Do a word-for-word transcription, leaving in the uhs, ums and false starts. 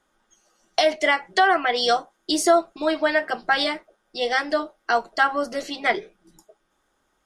El tractor amarillo hizo muy buena campaña llegando a octavos de final.